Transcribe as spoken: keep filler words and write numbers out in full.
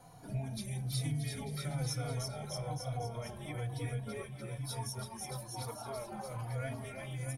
Mu gihe cy'imperuka hazabaho abakobanyi bagenda bagerageza kwifuza kwabo kunyuranye